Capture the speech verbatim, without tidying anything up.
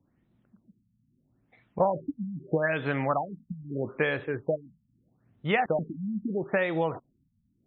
Well, says, and what I see with this is that, yes, it's easy to say, well,